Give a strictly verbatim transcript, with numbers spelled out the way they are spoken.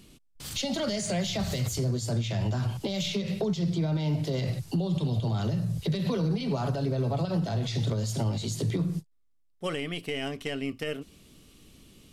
Centrodestra esce a pezzi da questa vicenda, ne esce oggettivamente molto molto male e per quello che mi riguarda a livello parlamentare il centrodestra non esiste più. Polemiche anche all'interno